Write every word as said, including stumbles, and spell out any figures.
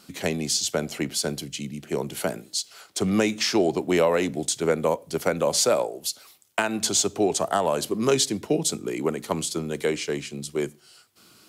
U K needs to spend three percent of G D P on defence to make sure that we are able to defend, our, defend ourselves and to support our allies. But most importantly, when it comes to the negotiations with